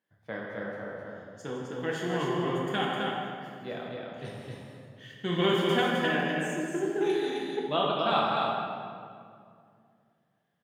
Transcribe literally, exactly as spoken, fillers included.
Fair, fair, fair, fair. So, question one, we both cuck. Yeah, yeah. We're both cuckheads. Love it.